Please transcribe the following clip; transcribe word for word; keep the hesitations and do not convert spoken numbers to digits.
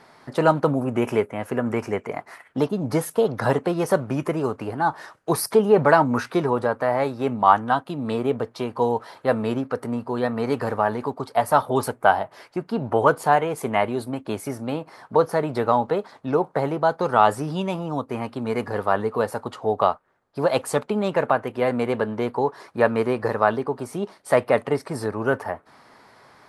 चलो हम तो मूवी देख लेते हैं, फिल्म देख लेते हैं, लेकिन जिसके घर पे ये सब बीत रही होती है ना, उसके लिए बड़ा मुश्किल हो जाता है ये मानना कि मेरे बच्चे को या मेरी पत्नी को या मेरे घर वाले को कुछ ऐसा हो सकता है। क्योंकि बहुत सारे सिनेरियोज में, केसेस में, बहुत सारी जगहों पे लोग पहली बात तो राज़ी ही नहीं होते हैं कि मेरे घर वाले को ऐसा कुछ होगा, कि वो एक्सेप्ट ही नहीं कर पाते कि यार मेरे बंदे को या मेरे घर वाले को किसी साइकेट्रिस्ट की ज़रूरत है।